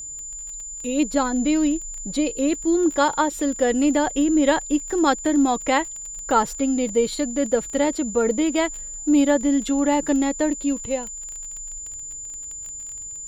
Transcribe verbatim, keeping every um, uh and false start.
एह् जानदे होई जे एह् भूमिका हासल करने दा एह् मेरा इकमात्तर मौका ऐ, कास्टिंग निर्देशक दे दफतरै च बड़दे गै मेरा दिल जोरै कन्नै धड़की उट्ठेआ।